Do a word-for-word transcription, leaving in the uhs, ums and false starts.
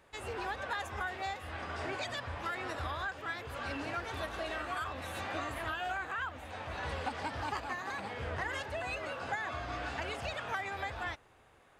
You know what the best part is? We get to party with all our friends and we don't have to clean our house because it's not our house. I don't have to do anything prep. I just get to party with my friends.